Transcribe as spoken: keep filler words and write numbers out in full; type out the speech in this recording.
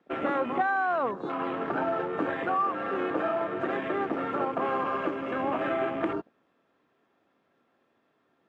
So go!